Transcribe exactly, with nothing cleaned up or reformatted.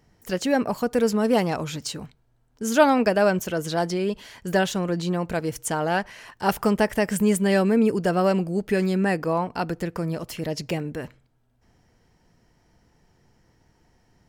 Straciłem ochotę rozmawiania o życiu. Z żoną gadałem coraz rzadziej, z dalszą rodziną prawie wcale, a w kontaktach z nieznajomymi udawałem głupio niemego, aby tylko nie otwierać gęby.